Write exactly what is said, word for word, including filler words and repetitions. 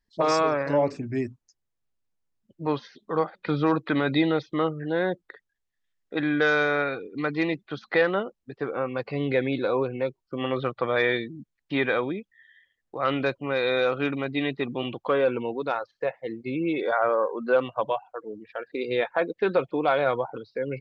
بس اه تقعد يعني، في البيت. بص رحت زرت مدينة اسمها هناك ال- مدينة توسكانا، بتبقى مكان جميل أوي هناك، في مناظر طبيعية كتير أوي. وعندك م- غير مدينة البندقية اللي موجودة على الساحل دي، ع- قدامها بحر ومش عارف ايه، هي حاجة تقدر تقول عليها بحر بس هي مش